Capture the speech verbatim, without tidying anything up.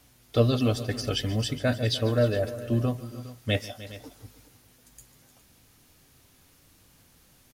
Todos los textos y música es obra de Arturo Meza.